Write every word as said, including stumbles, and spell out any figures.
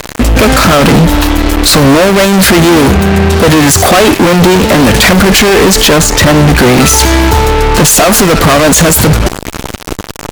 but cloudy, so no rain for you, but it is quite windy and the temperature is just ten degrees. The south of the province has the